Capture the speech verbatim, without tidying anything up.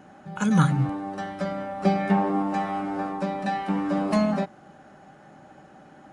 Allemagne.